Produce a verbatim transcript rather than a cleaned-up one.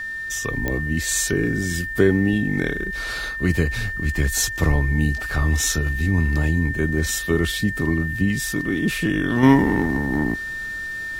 să mă visezi pe mine. Uite, uite, îți promit că am să viu înainte de sfârșitul visului și...